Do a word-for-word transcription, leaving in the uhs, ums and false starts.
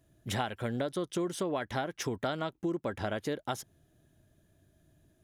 झारखंडाचो चडसो वाठार छोटा नागपूर पठाराचेर आसा.